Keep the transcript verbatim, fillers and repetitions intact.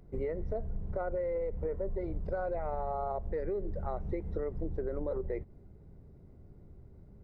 care prevede intrarea pe rând a sectorilor în funcție de numărul de